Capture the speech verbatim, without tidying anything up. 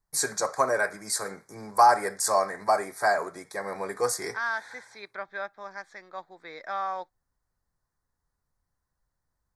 Il Giappone era diviso in, in varie zone, in vari feudi, chiamiamoli così. Ah, sì, sì, proprio epoca Sengoku. Oh,